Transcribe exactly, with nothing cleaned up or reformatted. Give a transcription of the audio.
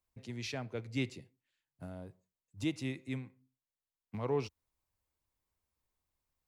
таким вещам, как дети. Дети им мороженое.